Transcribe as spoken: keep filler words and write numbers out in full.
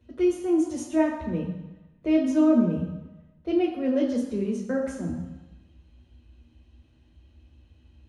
But these things distract me. They absorb me. They make religious duties irksome.